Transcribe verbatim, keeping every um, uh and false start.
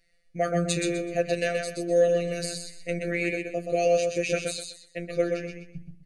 Martin the Second had denounced the worldliness and greed of Gaulish bishops and clergy.